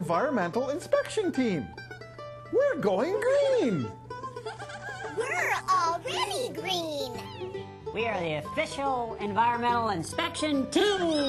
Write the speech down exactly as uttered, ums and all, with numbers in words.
Environmental inspection team. We're going green. We're already green. We are the official environmental inspection team.